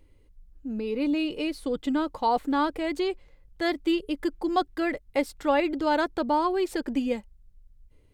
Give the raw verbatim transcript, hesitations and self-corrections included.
मेरे लेई एह् सोचना खौफनाक ऐ जे धरती इक घुमक्कड़ ऐस्टराइड द्वारा तबाह् होई सकदी ऐ।